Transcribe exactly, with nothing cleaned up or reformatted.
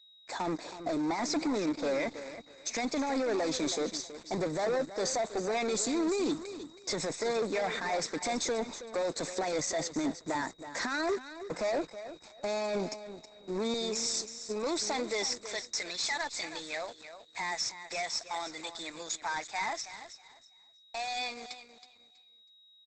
Become a master communicator, strengthen all your relationships, and develop the self-awareness you need to fulfill your highest potential. Go to flight assessment dot com, okay? And we Moose sent this clip to me. Shout out to Neo, past guest on the Nikki and Moose podcast. And